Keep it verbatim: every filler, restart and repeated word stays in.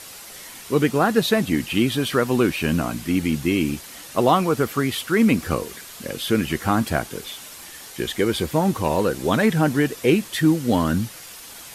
We'll be glad to send you Jesus Revolution on D V D, along with a free streaming code as soon as you contact us. Just give us a phone call at one eight hundred eight two one